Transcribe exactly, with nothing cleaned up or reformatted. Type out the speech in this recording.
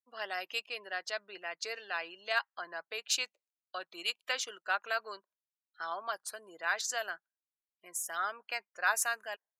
भलायकी केंद्राच्या बिलाचेर लायिल्ल्या अनपेक्षीत अतिरिक्त शुल्काक लागून हांव मातसो निराश जालां. हें सामकें त्रासांत घाल